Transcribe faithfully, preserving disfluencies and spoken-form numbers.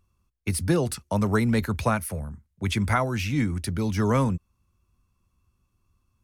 It's built on the Rainmaker platform, which empowers you to build your own